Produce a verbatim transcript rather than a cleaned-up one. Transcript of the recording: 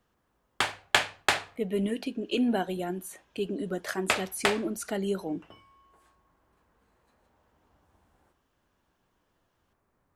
Wir benötigen Invarianz gegenüber Translation und Skalierung.